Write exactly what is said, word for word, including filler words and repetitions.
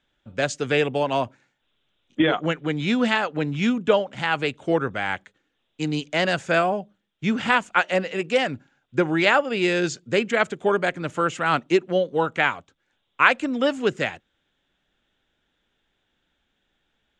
best available and all. Yeah. When when you have when you don't have a quarterback in the N F L, you have and, and again, the reality is they draft a quarterback in the first round, it won't work out. I can live with that.